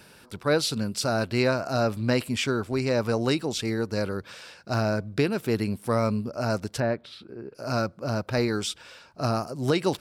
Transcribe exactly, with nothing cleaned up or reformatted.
The president's idea of making sure if we have illegals here that are uh, benefiting from uh, the tax uh, uh, payers' uh, legal